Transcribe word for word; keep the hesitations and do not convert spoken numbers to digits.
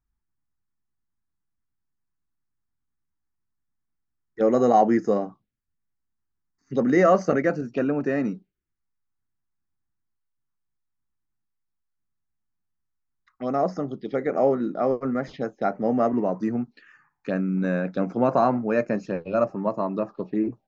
يا ولاد العبيطه. طب ليه اصلا رجعتوا تتكلموا تاني؟ وانا اصلا كنت فاكر اول اول مشهد ساعه ما هم قابلوا بعضيهم، كان كان في مطعم وهي كان شغاله في المطعم ده في كافيه.